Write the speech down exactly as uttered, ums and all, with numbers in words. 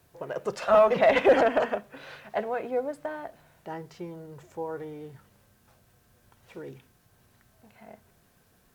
one at the time. Okay. And what year was that? nineteen forty-three. Okay.